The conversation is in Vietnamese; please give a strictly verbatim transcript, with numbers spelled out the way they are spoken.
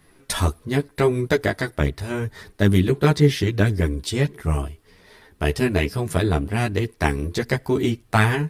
thật nhất trong tất cả các bài thơ, tại vì lúc đó thiên sĩ đã gần chết rồi. Bài thơ này không phải làm ra để tặng cho các cô y tá,